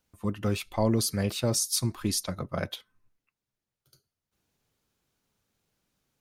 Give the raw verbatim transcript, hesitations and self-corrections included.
wurde durch Paulus Melchers zum Priester geweiht.